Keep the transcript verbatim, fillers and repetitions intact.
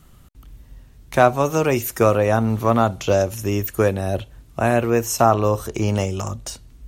Cafodd yr Eiddgor ei anfon adref ddydd Gwener oherwydd salwch un aelod.